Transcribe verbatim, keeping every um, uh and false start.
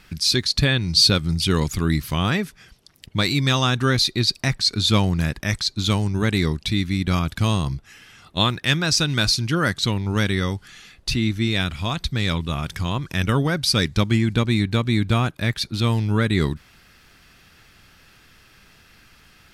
It's six one zero, seven zero three five. My email address is x zone at x zone radio t v dot com. On M S N Messenger, X Zone Radio T V at hotmail dot com, and our website, w w w dot x zone radio dot com.